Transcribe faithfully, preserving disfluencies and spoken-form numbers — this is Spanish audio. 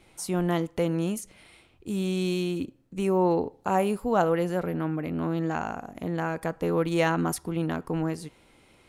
al tenis y digo, hay jugadores de renombre, ¿no? En la, en la categoría masculina como es